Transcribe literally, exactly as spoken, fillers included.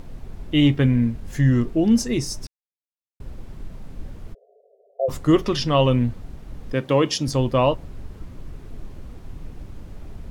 eben für uns ist. Auf Gürtelschnallen der deutschen Soldaten